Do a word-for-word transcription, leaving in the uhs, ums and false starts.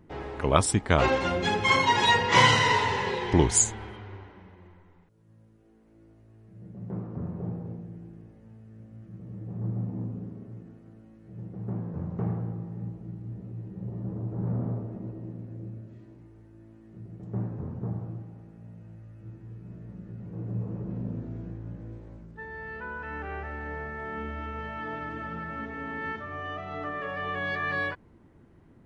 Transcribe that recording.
Klasika Plus.